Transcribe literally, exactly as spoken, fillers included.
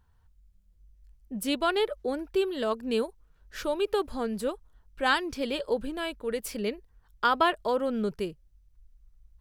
জীবনের অন্তিম লগ্নেও শমিত ভঞ্জ প্রাণ ঢেলে অভিনয় করেছিলেন আবার অরণ্যতে